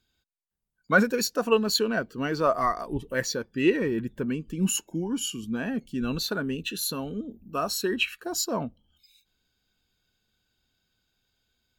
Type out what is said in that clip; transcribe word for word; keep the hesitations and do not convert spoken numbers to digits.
Mas então isso que você está falando, né, senhor Neto? Mas a, a, o S A P, ele também tem uns cursos, né, que não necessariamente são da certificação.